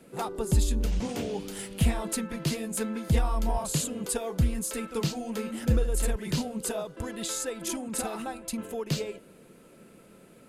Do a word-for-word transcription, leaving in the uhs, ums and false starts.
Opposition to rule, counting begins in Myanmar soon to reinstate the ruling military junta. British say junta, nineteen forty-eight.